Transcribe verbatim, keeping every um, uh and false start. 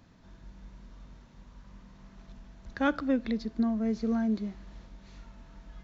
как выглядит новая зеландия